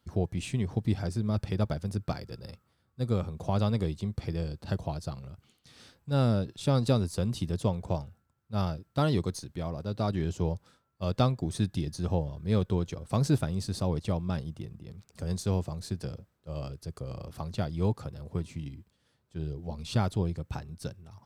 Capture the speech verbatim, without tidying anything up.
货币，虚拟货币还是妈赔到百分之百的呢，那个很夸张，那个已经赔得太夸张了。那像这样子整体的状况，那当然有个指标了，但大家觉得说，呃，当股市跌之后啊，没有多久，房市反应是稍微较慢一点点，可能之后房市的呃这个房价也有可能会去就是往下做一个盘整啦。